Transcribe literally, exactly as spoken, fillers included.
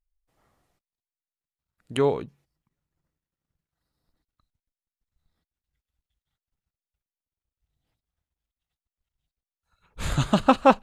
Yo,